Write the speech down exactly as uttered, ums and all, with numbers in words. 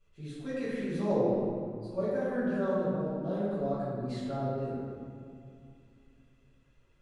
She's quick if she's old, so I got her down about nine o'clock and we strived in.